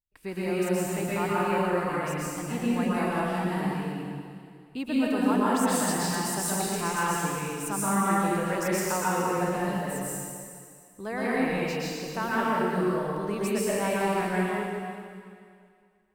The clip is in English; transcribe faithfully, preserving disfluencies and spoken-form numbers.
Videos of fake burners and even wipe out humanity. Even with a one percent to such a catastrophe, some argue that the risks outweigh the benefits. Larry Page, the founder of Google, believes that the